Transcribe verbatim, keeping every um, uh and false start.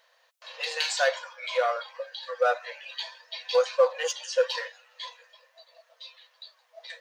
This encyclopedia article probably was published separately.